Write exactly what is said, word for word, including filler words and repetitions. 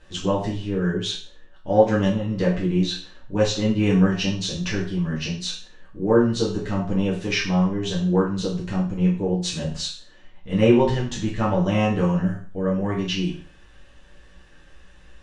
his wealthy hearers, aldermen and deputies, West India merchants and Turkey merchants, wardens of the company of fishmongers and wardens of the company of goldsmiths, enabled him to become a landowner or a mortgagee.